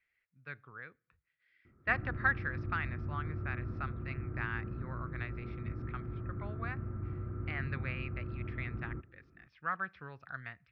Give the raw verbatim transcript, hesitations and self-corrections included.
the group, that departure is fine as long as that is something that your organization is comfortable with and the way that you transact business. Robert's rules are meant